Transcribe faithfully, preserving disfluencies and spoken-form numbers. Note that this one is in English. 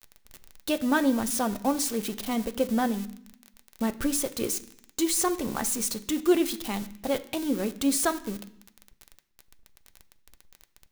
Get money, my son, honestly if you can, but get money. My precept is, do something, my sister, do good if you can, but at any rate, do something.